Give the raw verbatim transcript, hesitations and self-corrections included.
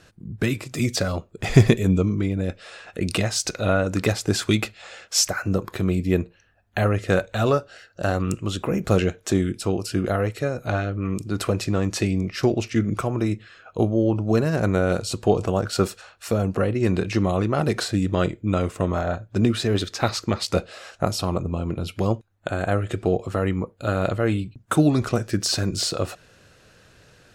big detail in them. Me and a, a guest, uh, the guest this week, stand-up comedian Erica Eller. Um, it was a great pleasure to talk to Erica, um, the twenty nineteen Chortle Student Comedy Award winner, and uh, supported the likes of Fern Brady and Jamali Maddox, who you might know from uh, the new series of Taskmaster that's on at the moment as well. Uh, Erica brought a very, uh, a very cool and collected sense of